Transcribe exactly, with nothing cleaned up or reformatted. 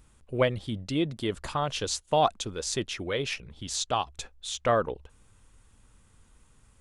When he did give conscious thought to the situation, he stopped, startled.